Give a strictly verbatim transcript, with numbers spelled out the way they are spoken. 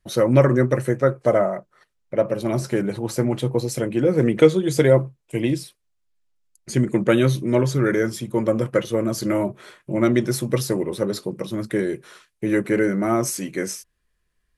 O sea, una reunión perfecta para, para personas que les guste muchas cosas tranquilas. En mi caso, yo estaría feliz si mi cumpleaños no lo celebraría en sí con tantas personas, sino en un ambiente súper seguro, ¿sabes? Con personas que, que yo quiero y demás, y que es